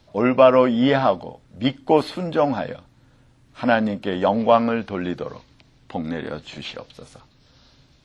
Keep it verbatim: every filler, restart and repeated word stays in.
올바로 이해하고 믿고 순종하여 하나님께 영광을 돌리도록 복 내려 주시옵소서.